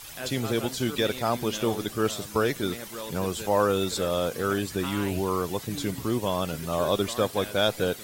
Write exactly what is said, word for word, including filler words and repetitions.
the team was able to get accomplished over the Christmas break, is, you know, as far as uh, areas that you were looking to improve on and uh, other stuff like that that